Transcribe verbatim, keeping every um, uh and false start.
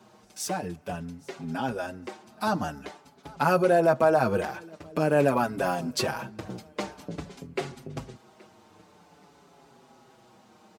saltan, nadan, aman. Abra la palabra para la banda ancha.